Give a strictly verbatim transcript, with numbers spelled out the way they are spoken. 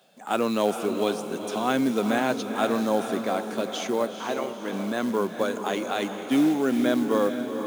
I don't know if it was the time of the match. I don't know if it got cut short. I don't remember, but I, I do remember